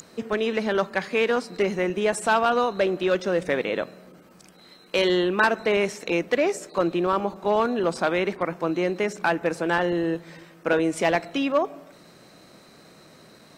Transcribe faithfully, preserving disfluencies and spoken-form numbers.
disponibles en los cajeros desde el día sábado veintiocho de febrero. El martes eh, tres continuamos con los saberes correspondientes al personal provincial activo.